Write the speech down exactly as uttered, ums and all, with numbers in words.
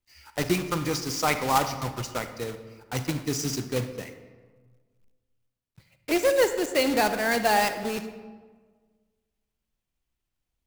I think from just a psychological perspective, I think this is a good thing. Isn't this the same governor that we